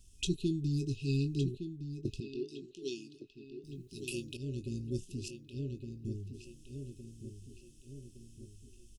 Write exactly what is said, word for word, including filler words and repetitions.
took him by the hand and took him by the tail and played, and came down again with the down again with the down again with the down again with the